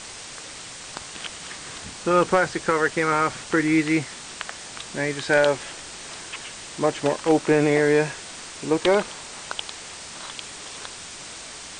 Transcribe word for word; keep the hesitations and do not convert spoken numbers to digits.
So the plastic cover came off pretty easy. Now you just have much more open area to look at.